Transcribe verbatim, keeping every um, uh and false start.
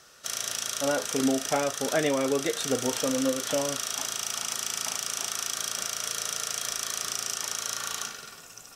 and hopefully more powerful. Anyway, we'll get to the bush on another time.